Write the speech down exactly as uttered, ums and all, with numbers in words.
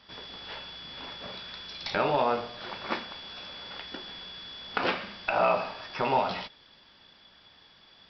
Come on. Oh, come on.